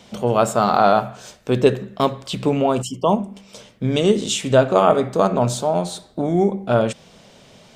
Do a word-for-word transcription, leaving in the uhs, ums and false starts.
On trouvera ça euh, peut-être un petit peu moins excitant, mais je suis d'accord avec toi dans le sens où euh,